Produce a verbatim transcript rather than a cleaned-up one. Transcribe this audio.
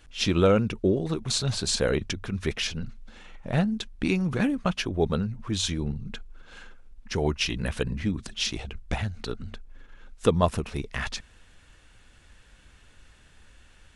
She learned all that was necessary to conviction, and, being very much a woman, resumed. Georgie never knew that she had abandoned the motherly attitude.